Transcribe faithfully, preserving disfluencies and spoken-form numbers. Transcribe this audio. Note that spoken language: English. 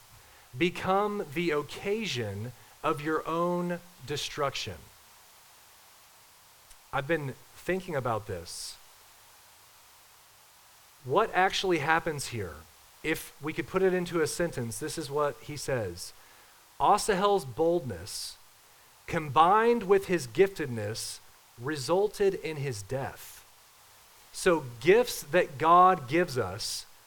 become the occasion of your own destruction. I've been thinking about this. What actually happens here? If we could put it into a sentence, this is what he says. Asahel's boldness, combined with his giftedness, resulted in his death. So gifts that God gives us